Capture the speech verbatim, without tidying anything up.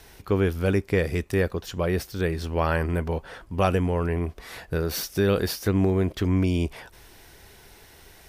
Veliké hity, jako třeba Yesterday's Wine nebo Bloody Morning, Still is Still Moving to Me.